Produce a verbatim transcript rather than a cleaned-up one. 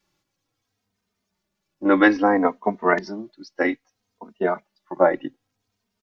No baseline or comparison to state of the art is provided.